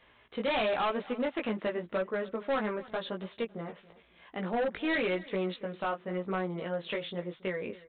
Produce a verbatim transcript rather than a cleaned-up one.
Today, all the significance of his book rose before him with special distinctness, and whole periods ranged themselves in his mind in illustration of his theories.